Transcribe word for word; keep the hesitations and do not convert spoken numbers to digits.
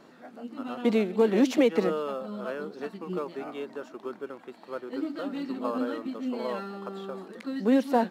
Bir göl üç metre. Rayon Respublikалық деңгейде şu göllerin festivali ödülse, Jumla rayonunda şoğa katışasın. Buyursa.